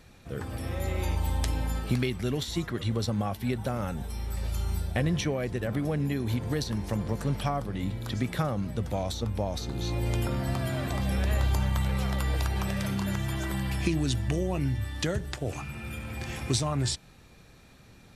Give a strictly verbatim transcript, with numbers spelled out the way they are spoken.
He made little secret he was a mafia don and enjoyed that everyone knew he'd risen from Brooklyn poverty to become the boss of bosses. He was born dirt poor, was on the